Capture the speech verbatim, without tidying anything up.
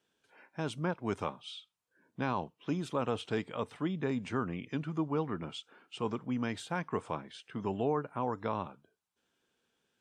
has met with us. Now please let us take a three-day journey into the wilderness, so that we may sacrifice to the Lord our God."